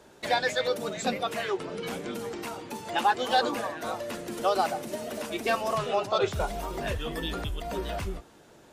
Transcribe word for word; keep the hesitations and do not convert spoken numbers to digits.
जाने से कोई पोजीशन कम नहीं होगा। लगा दूं जादू लो दादा इथे मोर मोन तो रिश्ता